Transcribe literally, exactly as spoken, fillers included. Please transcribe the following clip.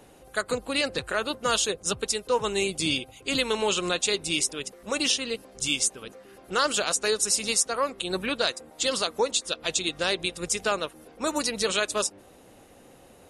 Как конкуренты крадут наши запатентованные идеи, или мы можем начать действовать. Мы решили действовать. Нам же остается сидеть в сторонке и наблюдать, чем закончится очередная битва титанов. Мы будем держать вас